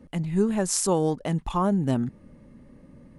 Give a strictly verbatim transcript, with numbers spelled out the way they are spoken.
and who has sold and pawned them?